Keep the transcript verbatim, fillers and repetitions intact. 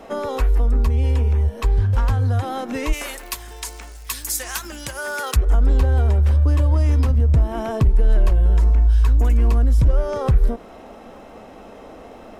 for me. I love it. Say I'm in love, I'm in love with the way you move your body, girl. When you want to slow.